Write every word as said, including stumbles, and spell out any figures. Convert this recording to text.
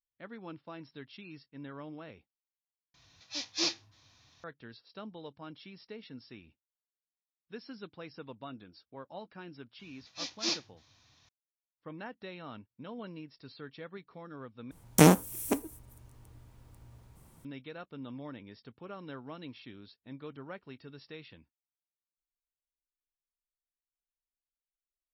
everyone finds their cheese in their own way. Characters stumble upon Cheese Station C. This is a place of abundance where all kinds of cheese are plentiful. From that day on, no one needs to search every corner of the when they get up in the morning is to put on their running shoes and go directly to the station.